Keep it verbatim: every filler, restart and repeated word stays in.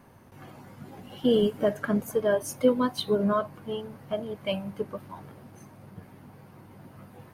He that considers too much will not bring anything to performance.